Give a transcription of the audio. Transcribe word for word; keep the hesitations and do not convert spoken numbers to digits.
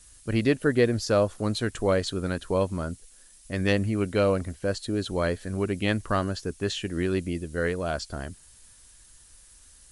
But he did forget himself once or twice within a twelvemonth, and then he would go and confess to his wife, and would again promise that this should really be the very last time.